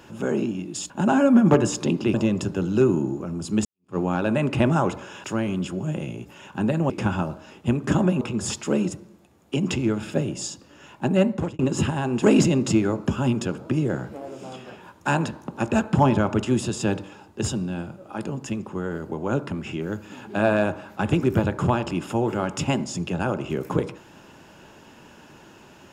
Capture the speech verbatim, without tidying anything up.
Very... And I remember distinctly went into the loo and was missing for a while and then came out strange way. And then with Cathal, him coming straight into your face and then putting his hand straight into your pint of beer. And at that point, our producer said, listen, uh, I don't think we're, we're welcome here. Uh, I think we better quietly fold our tents and get out of here quick.